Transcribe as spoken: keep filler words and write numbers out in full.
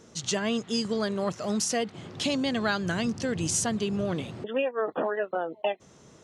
Giant Eagle in North Olmsted came in around nine thirty Sunday morning. We have a report of an